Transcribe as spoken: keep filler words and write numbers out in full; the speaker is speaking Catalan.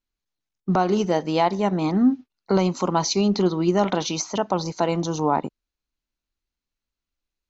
Valida diàriament la informació introduïda al registre pels diferents usuaris.